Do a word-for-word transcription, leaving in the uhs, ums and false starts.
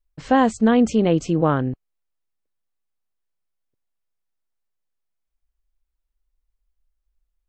first nineteen eighty-one.